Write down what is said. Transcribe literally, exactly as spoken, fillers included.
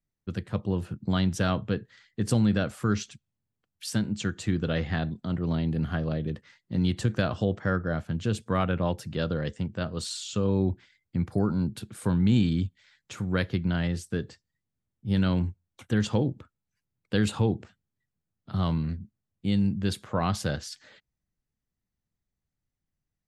with a couple of lines out, but it's only that first sentence or two that I had underlined and highlighted. And you took that whole paragraph and just brought it all together. I think that was so important for me to recognize that, you know, there's hope. There's hope um, in this process.